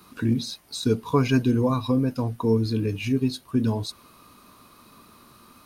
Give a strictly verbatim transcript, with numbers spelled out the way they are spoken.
Plus, ce projet de loi remet en cause les jurisprudences.